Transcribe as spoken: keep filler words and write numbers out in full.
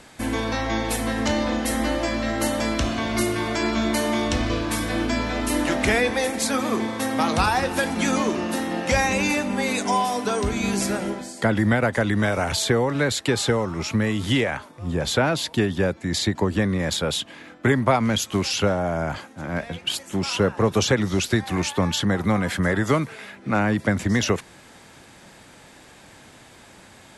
You came into my life and you gave me all the reasons. Καλημέρα, καλημέρα σε όλες και σε όλους. Με υγεία για σας και για τις οικογένειές σας. Πριν πάμε στους, α, στους πρωτοσέλιδους τίτλους των σημερινών εφημερίδων, να υπενθυμίσω